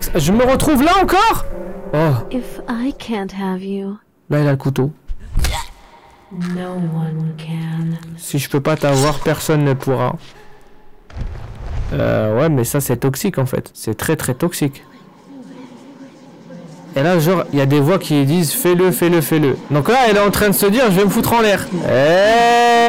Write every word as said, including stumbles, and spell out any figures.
Je me retrouve là encore? Oh. If I can't have you. Là, il a le couteau. No one can. Si je peux pas t'avoir, personne ne pourra. Euh, ouais, mais ça, c'est toxique, en fait. C'est très, très toxique. Et là, genre, il y a des voix qui disent « Fais-le, fais-le, fais-le ». Donc là, elle est en train de se dire « Je vais me foutre en l'air ». Eh,